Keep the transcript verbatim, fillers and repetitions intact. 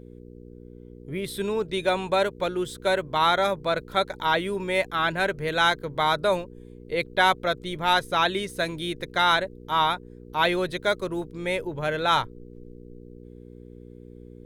विष्णु दिगम्बर पलुस्कर बारह बरखक आयुमे आन्हर भेलाक बादहुँ एकटा प्रतिभाशाली सङ्गीतकार आ आयोजकक रूपमे उभरलाह।